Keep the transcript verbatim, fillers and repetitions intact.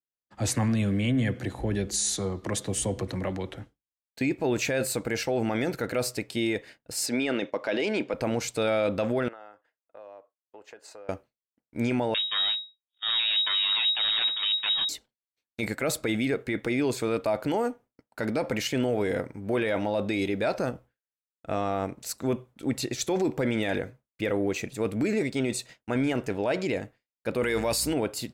основные умения приходят с, просто с опытом работы. Ты, получается, пришел в момент как раз-таки смены поколений, потому что довольно, получается, немало... И как раз появилось вот это окно, когда пришли новые, более молодые ребята. Вот что вы поменяли в первую очередь? Вот были какие-нибудь моменты в лагере, которые вас, ну, вот